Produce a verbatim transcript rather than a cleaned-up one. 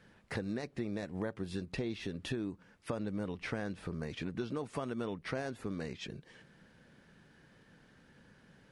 connecting that representation to fundamental transformation. If there's no fundamental transformation,